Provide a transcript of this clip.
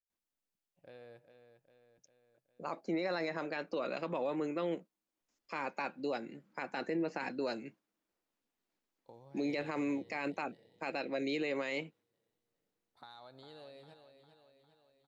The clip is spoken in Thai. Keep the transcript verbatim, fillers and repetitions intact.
รับทีนี้กำลังจะทำการตรวจแล้วเขาบอกว่ามึงต้องผ่าตัดด่วนผ่าตัดเส้นประสาทด่วนมึงจะทำการตัดผ่าตัดวันนี้เลยไหมผ่าวันนี้เลย